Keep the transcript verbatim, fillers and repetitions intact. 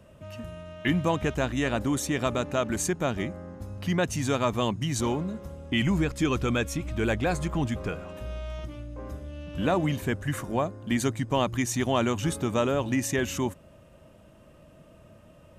Une banquette arrière à dossier rabattable séparé, climatiseur avant bizone et l'ouverture automatique de la glace du conducteur. Là où il fait plus froid, les occupants apprécieront à leur juste valeur les sièges chauffants.